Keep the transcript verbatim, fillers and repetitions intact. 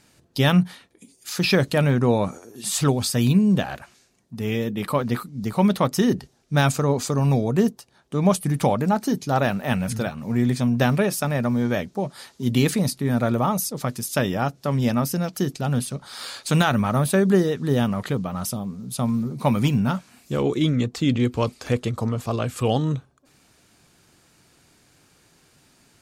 försöka nu då slå sig in där. Det, det, det, det kommer ta tid. Men för att, för att nå dit, då måste du ta dina titlar en, en efter en. Och det är liksom, den resan är de ju iväg på. I det finns det ju en relevans att faktiskt säga att de genom sina titlar nu så, så närmar de sig bli, bli en av klubbarna som, som kommer vinna. Ja, och inget tyder ju på att Häcken kommer falla ifrån